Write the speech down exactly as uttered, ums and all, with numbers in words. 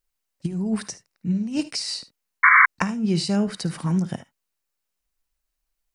Je hoeft niks aan jezelf te veranderen.